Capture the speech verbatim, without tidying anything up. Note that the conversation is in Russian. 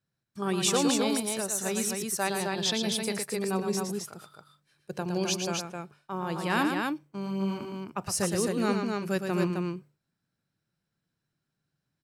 А еще у меня есть свои специальные отношения с текстами на выставках. Потому что я абсолютно в этом